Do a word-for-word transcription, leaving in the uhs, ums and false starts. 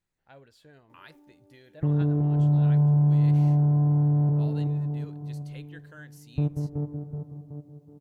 I would assume. I think, dude, they don't have that much. Like, I wish all they need to do is just take your current seeds